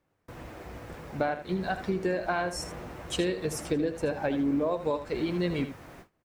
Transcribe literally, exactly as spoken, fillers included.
بر این عقیده است که اسکلت هیولا واقعی نمی‌بود.